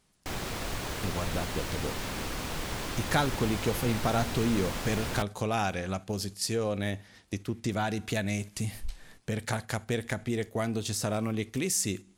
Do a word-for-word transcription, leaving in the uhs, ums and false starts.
E guardate a dopo. I calcoli che ho imparato io per calcolare la posizione di tutti i vari pianeti, per, ca- per capire quando ci saranno gli eclissi,